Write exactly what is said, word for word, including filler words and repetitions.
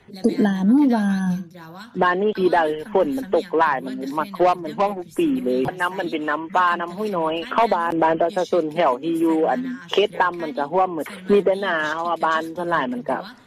ตุลาเนาะว่าบ้านนี้ที่ใดฝนมันตกหลายมันมาท่วมมันท่วมทุกปีเลยน้ำมันเป็นน้ำปลาน้ำห้วยน้อยเข้าบ้านบ้านประชาชนแถวที่อยู่อันเขตต่ำมันก็ท่วมหมดมีแต่หนาเพราะว่าบ้านส่วนหลายมันก็